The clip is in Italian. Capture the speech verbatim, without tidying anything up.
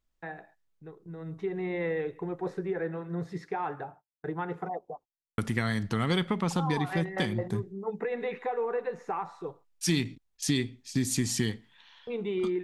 Eh, no- non tiene, come posso dire, non, non si scalda, rimane fredda. Praticamente una vera e propria sabbia No, eh, non riflettente. non prende il calore del sasso. Sì, sì, sì, sì, sì. Quindi